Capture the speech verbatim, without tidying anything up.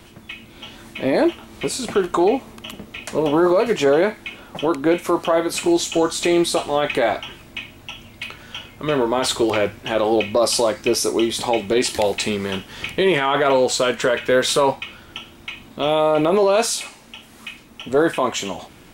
And this is pretty cool. Little rear luggage area. Work good for a private school, sports team, something like that. I remember my school had, had a little bus like this that we used to haul the baseball team in. Anyhow, I got a little sidetracked there. So, uh, nonetheless, very functional.